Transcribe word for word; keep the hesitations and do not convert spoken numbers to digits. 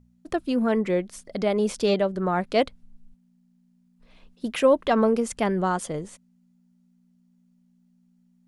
a few hundreds at any state of the market. He groped among his canvases.